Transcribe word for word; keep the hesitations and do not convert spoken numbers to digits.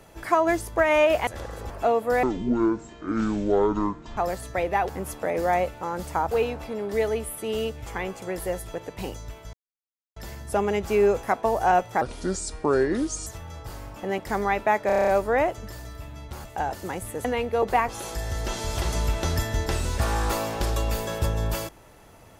color spray and over it with a lighter color spray that and spray right on top. Way you can really see trying to resist with the paint. So I'm going to do a couple of practice sprays and then come right back over it. Up my system and then go back.